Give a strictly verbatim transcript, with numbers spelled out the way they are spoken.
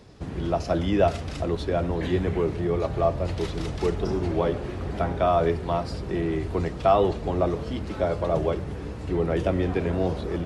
La salida al océano viene por el Río de la Plata, entonces los puertos de Uruguay están cada vez más eh, conectados con la logística de Paraguay. Y bueno, ahí también tenemos el